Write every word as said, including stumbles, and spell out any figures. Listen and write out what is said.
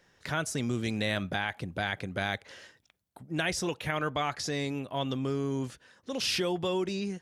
constantly moving Nam back and back and back. Nice little counterboxing on the move, a little showboaty